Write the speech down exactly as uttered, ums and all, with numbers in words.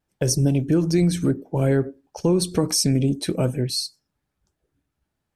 As many buildings require close proximity to others.